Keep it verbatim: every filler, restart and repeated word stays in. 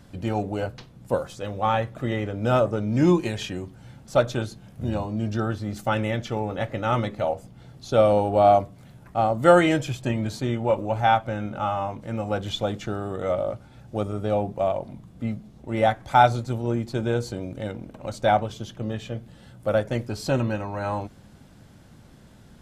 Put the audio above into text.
to deal with first, and why create another new issue such as, you know, New Jersey's financial and economic health. So uh, uh, very interesting to see what will happen um, in the legislature, uh, whether they'll um, be react positively to this and, and establish this commission. But I think the sentiment around